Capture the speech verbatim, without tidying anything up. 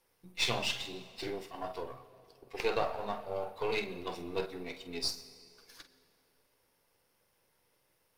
książki Triumf Amatora. Opowiada ona o kolejnym nowym medium, jakim jest